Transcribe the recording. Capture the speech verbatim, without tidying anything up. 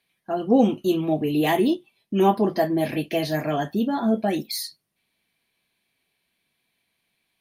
El boom immobiliari no ha portat més riquesa relativa al país.